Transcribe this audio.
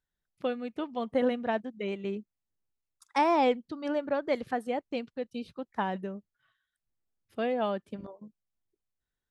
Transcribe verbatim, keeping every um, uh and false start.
Foi muito bom ter lembrado dele. É, tu me lembrou dele, fazia tempo que eu tinha escutado. Foi ótimo.